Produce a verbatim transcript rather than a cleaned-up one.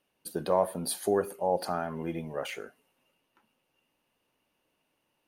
He was the Dolphins' fourth all-time leading rusher.